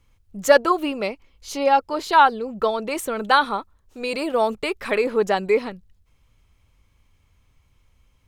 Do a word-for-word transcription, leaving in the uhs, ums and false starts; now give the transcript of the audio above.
ਜਦੋਂ ਵੀ ਮੈਂ ਸ਼੍ਰੇਆ ਘੋਸ਼ਾਲ ਨੂੰ ਗਾਉਂਦੇ ਸੁਣਦਾ ਹਾਂ, ਮੇਰੇ ਰੋਂਗਟੇ ਖੜ੍ਹੇ ਹੋ ਜਾਂਦੇ ਹਨ।